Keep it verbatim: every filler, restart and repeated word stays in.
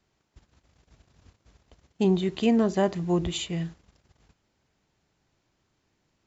индюки назад в будущее